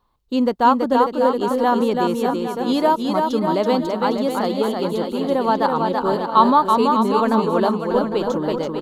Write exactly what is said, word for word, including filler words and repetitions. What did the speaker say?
இந்த தாக்குதலுக்கு இஸ்லாமிய தேசம், ஈராக் மற்றும் லெவன்ட் ஐ எஸ் ஐ எல் என்ற தீவிரவாத அமைப்பு அமாக் செய்தி நிறுவனம் மூலம் பொறுப்பேற்றுள்ளது.